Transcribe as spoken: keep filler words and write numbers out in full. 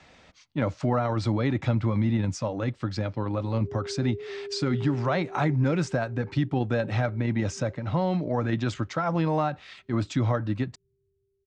you know, four hours away to come to a meeting in Salt Lake, for example, or let alone Park City. So you're right. I've noticed that, that people that have maybe a second home or they just were traveling a lot, it was too hard to get to.